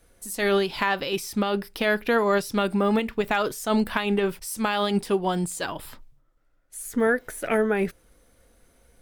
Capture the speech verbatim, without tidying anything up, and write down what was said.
necessarily have a smug character or a smug moment without some kind of smiling to oneself. Smirks are my